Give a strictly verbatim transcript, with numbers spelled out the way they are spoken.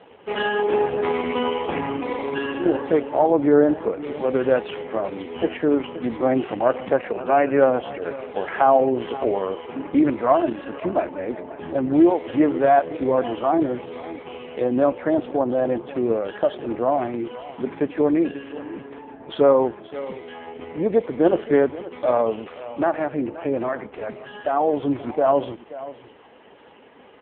We'll take all of your input, whether that's from pictures that you bring from Architectural Digest or, or House or even drawings that you might make, and we'll give that to our designers, and they'll transform that into a custom drawing that fits your needs. So you get the benefit of not having to pay an architect thousands and thousands